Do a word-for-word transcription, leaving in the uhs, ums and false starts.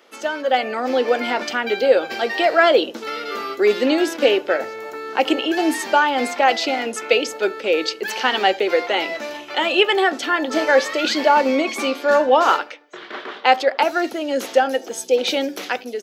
It's done that I normally wouldn't have time to do, like get ready, read the newspaper. I can even spy on Scott Shannon's Facebook page. It's kind of my favorite thing. And I even have time to take our station dog Mixie for a walk. After everything is done at the station, I can just